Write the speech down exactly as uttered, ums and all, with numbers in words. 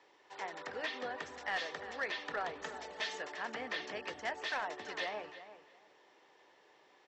and good looks at a great price. So come in and take a test drive today.